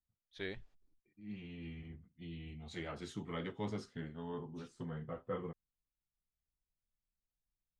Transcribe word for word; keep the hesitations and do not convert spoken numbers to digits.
Sí. y, y no sé, a veces subrayo cosas que digo, esto me va a impactar.